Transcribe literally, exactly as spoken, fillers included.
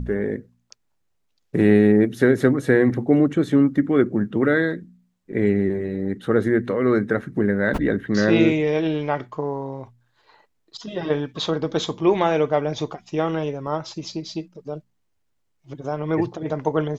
Este, eh, se, se- se enfocó mucho hacia un tipo de cultura, eh, pues ahora sí, de todo lo del tráfico ilegal y al Sí, final, el narco, sí, el, sobre todo Peso Pluma, de lo que habla en sus canciones y demás, sí, sí, sí, total. Es verdad, no me gusta a mí tampoco el